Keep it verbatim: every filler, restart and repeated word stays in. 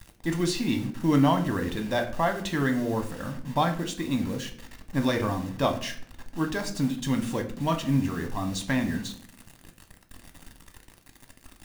It was he who inaugurated that privateering warfare by which the English, and later on the Dutch, were destined to inflict much injury upon the Spaniards.